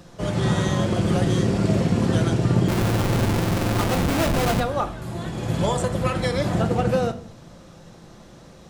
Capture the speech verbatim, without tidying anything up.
Lagi lagi hujan. Apa itu mau baca uang? Oh, satu keluarga nih? Satu keluarga.